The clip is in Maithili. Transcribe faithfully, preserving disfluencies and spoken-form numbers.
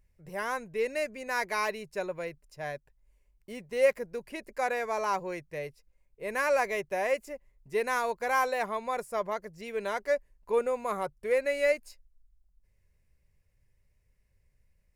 ध्यान देने बिना गाड़ी चलबैत छथि। ई देखि दुखित करयवला होइत अछि। एना लगैत अछि जेना ओकरा ले हमर सभक जीवनक कोनो महत्वे नहि अछि।